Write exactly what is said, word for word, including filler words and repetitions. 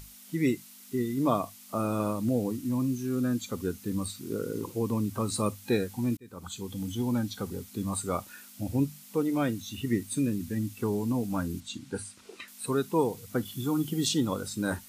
日々、えー、今あもうよんじゅうねん近くやっています、えー、報道に携わってコメンテーターの仕事もじゅうごねん近くやっていますが、もう本当に毎日日々常に勉強の毎日です。それとやっぱり非常に厳しいのはですね、